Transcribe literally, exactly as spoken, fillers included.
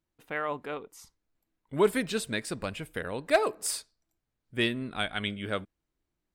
feral goats. What if it just makes a bunch of feral goats? Then, I, I mean, you have